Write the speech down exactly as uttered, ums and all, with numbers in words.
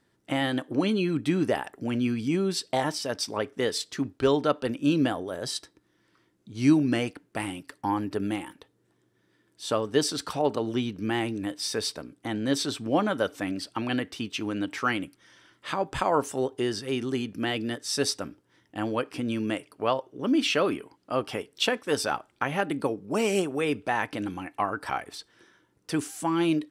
And when you do that, when you use assets like this to build up an email list, you make bank on demand. So this is called a lead magnet system. And this is one of the things I'm going to teach you in the training. How powerful is a lead magnet system? And what can you make? Well, let me show you. Okay, check this out. I had to go way, way back into my archives to find